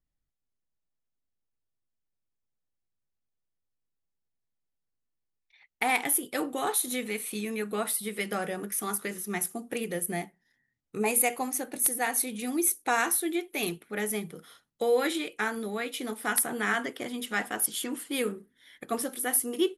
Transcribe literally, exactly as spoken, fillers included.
É, assim, eu gosto de ver filme, eu gosto de ver dorama, que são as coisas mais compridas, né? Mas é como se eu precisasse de um espaço de tempo. Por exemplo, hoje à noite não faça nada que a gente vai assistir um filme. É como se eu precisasse me